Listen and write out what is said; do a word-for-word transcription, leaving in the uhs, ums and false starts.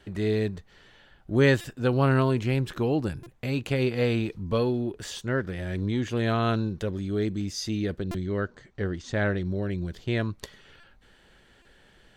did with the one and only James Golden, a k a. Bo Snerdley. I'm usually on W A B C up in New York every Saturday morning with him.